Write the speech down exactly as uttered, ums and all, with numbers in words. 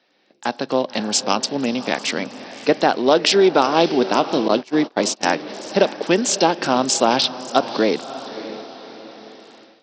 Ethical and responsible manufacturing. Get that luxury vibe without the luxury price tag. Hit up quince dot com slash upgrade.